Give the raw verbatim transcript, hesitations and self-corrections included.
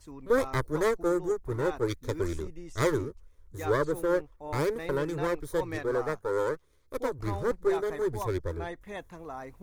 মই আপোনাৰ কৰবোৰ পুনৰ পৰীক্ষা কৰিলোঁ আৰু যোৱা বছৰ আইন সলনি হোৱাৰ পিছত দিব লগা কৰৰ এটা বৃহৎ পৰিমাণ মই বিচাৰি পালোঁ।